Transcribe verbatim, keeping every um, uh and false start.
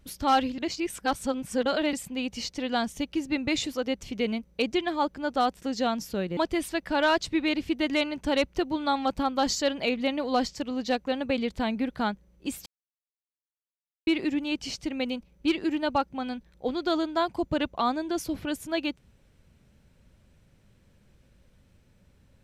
Tarihli risk hastalıkları arasında yetiştirilen sekiz bin beş yüz adet fidenin Edirne halkına dağıtılacağını söyledi. Domates ve karaağaç biberi fidelerinin talepte bulunan vatandaşların evlerine ulaştırılacaklarını belirten Gürkan, bir ürünü yetiştirmenin, bir ürüne bakmanın, onu dalından koparıp anında sofrasına getirmenin